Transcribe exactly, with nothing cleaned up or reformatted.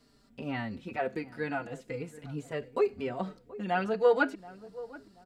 And he got a big grin on his face, and he said, oatmeal. And I was like, well, what's